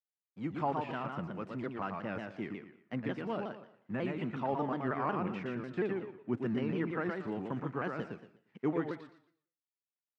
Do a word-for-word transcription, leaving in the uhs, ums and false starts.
You call the shots on what's in your podcast queue. And guess what? Now you can call them on your auto insurance too with the Name Your Price tool from Progressive. It works